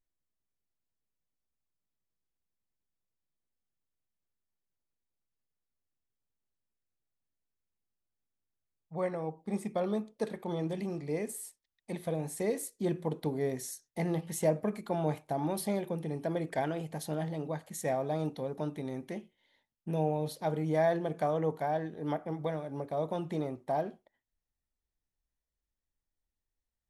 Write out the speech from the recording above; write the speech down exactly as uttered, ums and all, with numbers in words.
Bueno, principalmente te recomiendo el inglés, el francés y el portugués, en especial porque como estamos en el continente americano y estas son las lenguas que se hablan en todo el continente, nos abriría el mercado local, el mar- bueno, el mercado continental.